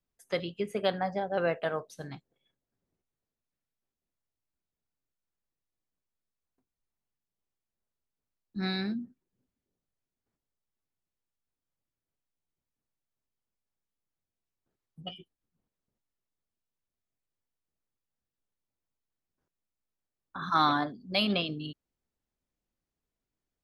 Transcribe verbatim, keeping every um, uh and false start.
इस तरीके से करना ज्यादा बेटर ऑप्शन है। हम्म। हाँ, नहीं नहीं नहीं।